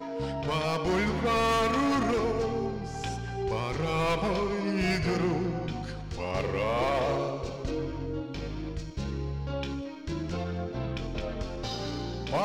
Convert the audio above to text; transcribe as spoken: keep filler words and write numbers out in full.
По бульвару роз пора, мой друг, пора.